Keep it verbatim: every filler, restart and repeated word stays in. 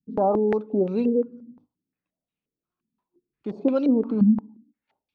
चारों ओर की रिंग किसकी बनी होती है?